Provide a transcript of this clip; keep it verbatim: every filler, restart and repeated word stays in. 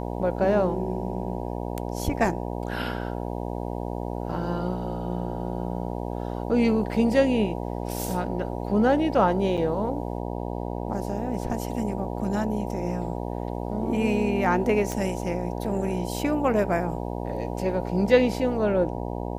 뭘까요? 시간. 아, 어, 이거 굉장히 아, 나- 고난이도 아니에요. 맞아요. 사실은 이거 고난이도예요. 이 안 되겠어. 이제 좀 우리 쉬운 걸로 해봐요. 에, 제가 굉장히 쉬운 걸로